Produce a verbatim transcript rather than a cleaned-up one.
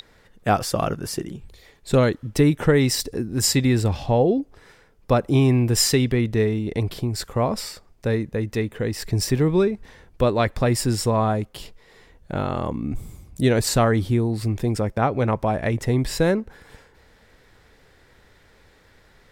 outside of the city. So decreased the city as a whole, but in the C B D and King's Cross, they, they decreased considerably. But like places like, um, you know, Surrey Hills and things like that went up by eighteen percent.